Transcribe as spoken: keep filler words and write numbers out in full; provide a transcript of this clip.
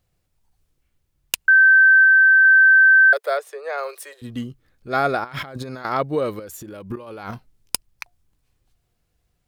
Ta se nya aŋutiɖiɖi la le axadzi na abo eve si le blɔ la.